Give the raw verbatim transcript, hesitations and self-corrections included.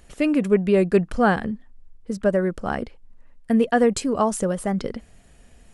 think it would be a good plan," his brother replied, and the other two also assented.